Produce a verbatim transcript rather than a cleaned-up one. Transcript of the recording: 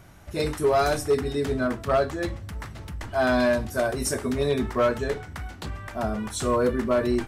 came to us. They believe in our project, and uh, it's a community project. Um, so everybody